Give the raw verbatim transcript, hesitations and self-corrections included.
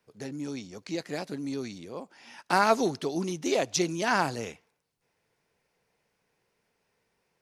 del mio io, chi ha creato il mio io, ha avuto un'idea geniale.